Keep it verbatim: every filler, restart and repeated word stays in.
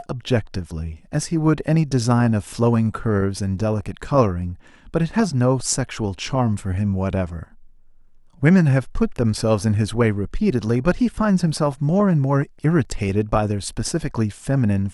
objectively, as he would any design of flowing curves and delicate coloring, but it has no sexual charm for him whatever. Women have put themselves in his way repeatedly, but he finds himself more and more irritated by their specifically feminine